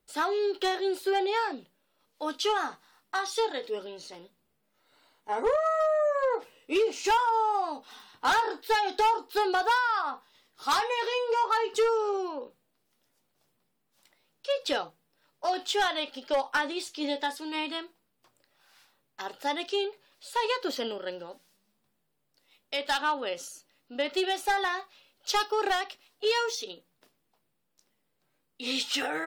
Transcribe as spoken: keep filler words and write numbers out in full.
Zaunk egin zuenean, otsoa haserretu egin zen. Arrrr, iso, hartza etortzen bada, jan egingo gaitu. Kitxo, otsoarekiko adizkidetasuna ere, hartzarekin saiatu zen urrengo. Eta gauez, beti bezala, txakurrak iausi. Itxer,